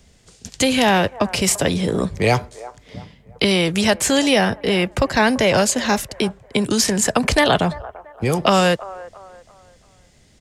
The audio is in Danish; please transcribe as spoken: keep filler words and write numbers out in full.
Det her orkester, I havde. Ja. Øh, vi har tidligere øh, på Karndag også haft et, en udsendelse om knallerter. Jo. Og